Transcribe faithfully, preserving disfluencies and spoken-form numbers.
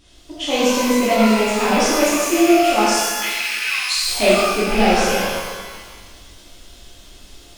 Chase to the Benjamin's house, so it's still trust take the place.